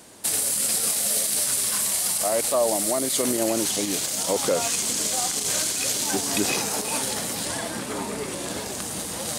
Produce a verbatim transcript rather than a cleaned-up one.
All right, throw one. One is for me and one is for you. Okay. This, this.